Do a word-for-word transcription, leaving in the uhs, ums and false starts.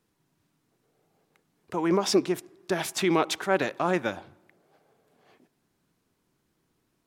But we mustn't give death too much credit either.